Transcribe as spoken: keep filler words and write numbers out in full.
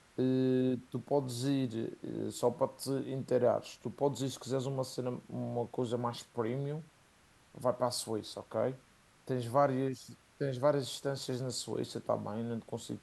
Eh, tu podes ir, eh, só para te inteirares, tu podes ir se quiseres uma cena, uma coisa mais premium, vai para a Suíça, ok? Tens várias, tens várias instâncias na Suíça também, não te consigo